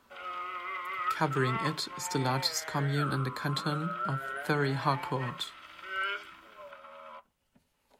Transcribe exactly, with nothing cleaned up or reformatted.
Covering it is the largest commune in the canton of Thury-Harcourt.